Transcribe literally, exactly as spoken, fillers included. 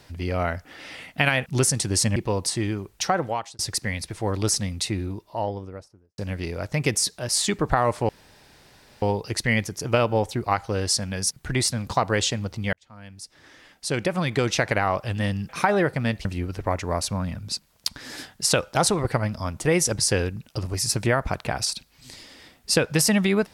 V R. And I listened to this interview, people to try to watch this experience before listening to all of the rest of this interview. I think it's a super powerful experience. It's available through Oculus and is produced in collaboration with the New York Times. So definitely go check it out, and then highly recommend the interview with Roger Ross Williams. So that's what we're covering on today's episode of the Voices of V R podcast. So this interview with